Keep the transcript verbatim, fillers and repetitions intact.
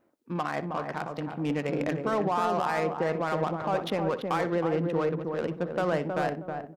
my podcasting community. And for a while I did one-on-one coaching, which I really enjoyed and was really fulfilling, but